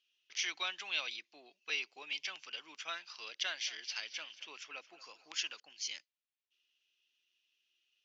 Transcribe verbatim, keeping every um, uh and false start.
至关重要一步，为国民政府的入川和战时财政做出了不可忽视的贡献。